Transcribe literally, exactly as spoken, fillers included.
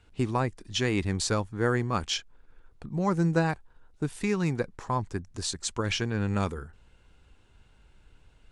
He liked Jade himself very much, but more than that, the feeling that prompted this expression in another.